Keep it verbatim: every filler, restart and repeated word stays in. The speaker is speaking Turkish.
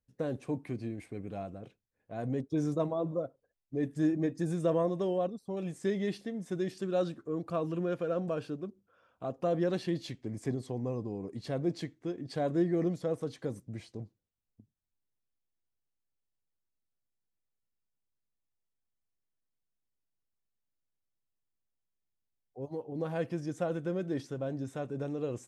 Cidden çok kötüymüş be birader. Yani Medcezir zamanında Medce- Medcezir zamanında da o vardı. Sonra liseye geçtim. Lisede işte birazcık ön kaldırmaya falan başladım. Hatta bir ara şey çıktı lisenin sonlarına doğru. İçeride çıktı. İçerideyi gördüm sen saçı kazıtmıştım. Onu, ona herkes cesaret edemedi de işte ben cesaret edenler arasında